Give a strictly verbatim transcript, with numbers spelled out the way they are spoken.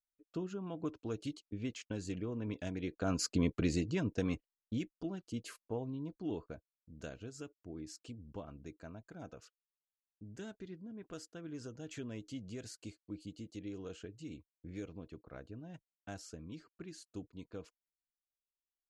тоже могут платить вечно зелеными американскими президентами и платить вполне неплохо, даже за поиски банды конокрадов. Да, перед нами поставили задачу найти дерзких похитителей лошадей, вернуть украденное, а самих преступников